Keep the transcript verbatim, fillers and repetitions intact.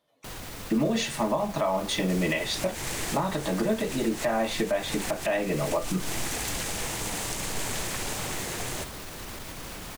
De moasje fan wantrouwen tsjin de minister laat de grutte irritaasje by syn partijgenoten.